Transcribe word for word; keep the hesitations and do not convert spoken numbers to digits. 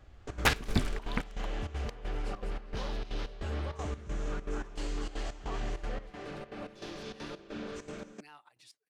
Now I just